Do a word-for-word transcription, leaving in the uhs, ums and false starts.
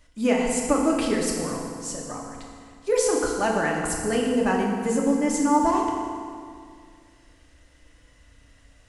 Yes, but look here, Squirrel, said Robert. You're so clever at explaining about invisibleness and all that.